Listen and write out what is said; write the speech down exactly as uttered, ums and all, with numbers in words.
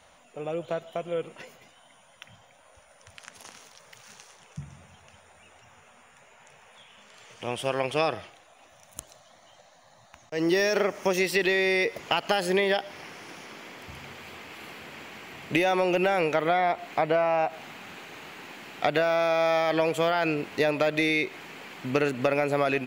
terlalu barbar lur. Longsor longsor. Banjir posisi di atas ini ya. Dia menggenang karena ada ada longsoran yang tadi berbarengan sama lindung.